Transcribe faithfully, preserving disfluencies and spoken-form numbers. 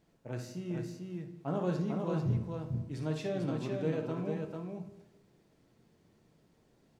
России, России она возникла, она возникла изначально, изначально благодаря тому, тому